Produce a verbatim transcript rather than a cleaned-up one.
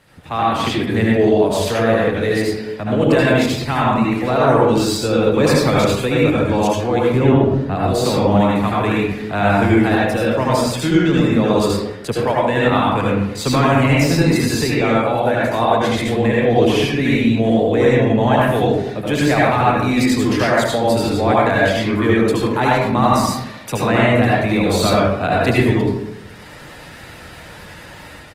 partnership with Netball Australia, but there's uh, more damage to come. The collateral was uh, the West Coast Fever, who lost Roy Hill, uh, also a mining company, uh, who had uh, promised two million dollars to prop them up. And Simone Hansen is the C E O of that club, and she's thought netballers should be more aware, more mindful of just how hard it is to attract sponsors like that. She revealed it took eight months to land that deal, so uh, difficult.